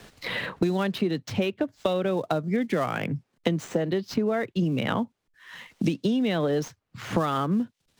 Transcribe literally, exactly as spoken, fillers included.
We want you to take a photo of your drawing and send it to our email. The email is from